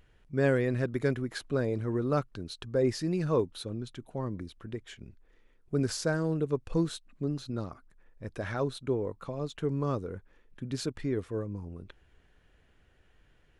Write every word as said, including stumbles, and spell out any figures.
Marian had begun to explain her reluctance to base any hopes on Mister Quarmby's prediction, when the sound of a postman's knock at the house door caused her mother to disappear for a moment.